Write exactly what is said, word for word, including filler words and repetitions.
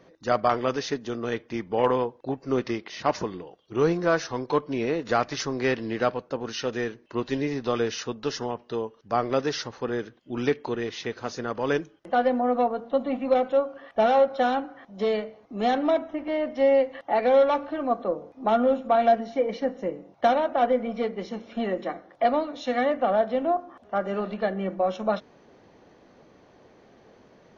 যা বাংলাদেশের জন্য একটি বড় কূটনৈতিক সাফল্য। রোহিঙ্গা সংকট নিয়ে জাতিসংঘের নিরাপত্তা পরিষদের প্রতিনিধি দলের সদ্য সমাপ্ত বাংলাদেশ সফরের উল্লেখ করে শেখ হাসিনা বলেন, তাদের মনোভাব অত্যন্ত ইতিবাচক। তারাও চান যে মিয়ানমার থেকে যে এগারো লক্ষের মতো মানুষ বাংলাদেশে এসেছে তারা তাদের নিজের দেশে ফিরে যাক এবং সেখানে তারা যেন তাদের অধিকার নিয়ে বসবাস